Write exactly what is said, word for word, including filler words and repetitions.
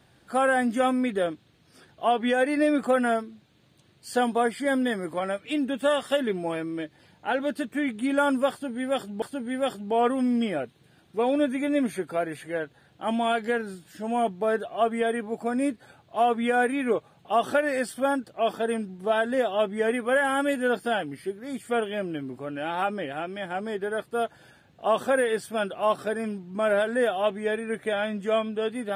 کار انجام میدم، آبیاری نمی کنم، سنباشی هم نمی کنم. این دوتا خیلی مهمه. البته توی گیلان وقت و بی وقت وقت و بی وقت بارون میاد و اونو دیگه نمیشه کارش کرد. اما اگر شما باید آبیاری بکنید، آبیاری رو آخر اسفند، آخرین وله آبیاری برای همه درخت‌ها همین شکلی، هیچ فرقی هم نمیکنه. همه همه همه درخت‌ها آخر اسفند، آخرین مرحله آبیاری رو که انجام دادید